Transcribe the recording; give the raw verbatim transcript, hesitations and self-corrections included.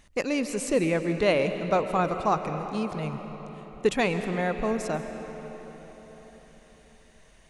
It leaves the city every day about five o'clock in the evening. The train for Mariposa.